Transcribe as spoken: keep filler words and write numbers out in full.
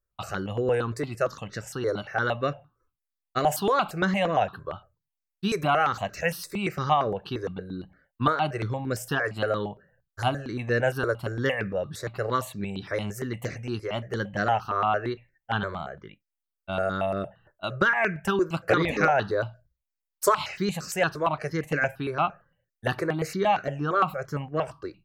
اللي هو يوم تجي تدخل شخصية للحلبة الأصوات ما هي راكبة، في دراخة تحس فيه فهاوة كذا بال... ما أدري هم استعجلوا، هل إذا نزلت اللعبة بشكل رسمي حينزل لي تحديث يعدل الدراخة هذه، أنا ما أدري. أه... بعد تو ذكرت حاجة صح، في شخصيات مرة كثير تلعب فيها، لكن الأشياء اللي رافعة ضغطي